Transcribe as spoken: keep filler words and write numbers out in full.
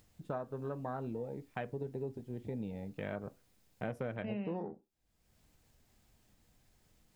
अच्छा तो मतलब मान लो एक हाइपोथेटिकल सिचुएशन ही है कि यार ऐसा है तो